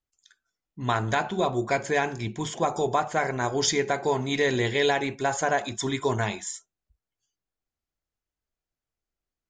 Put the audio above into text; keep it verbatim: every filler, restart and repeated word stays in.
Mandatua bukatzean Gipuzkoako Batzar Nagusietako nire legelari plazara itzuliko naiz.